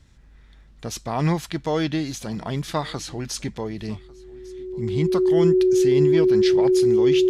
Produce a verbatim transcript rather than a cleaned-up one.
Das Bahnhofgebäude ist ein einfaches Holzgebäude. Im Hintergrund sehen wir den schwarzen Leuchtturm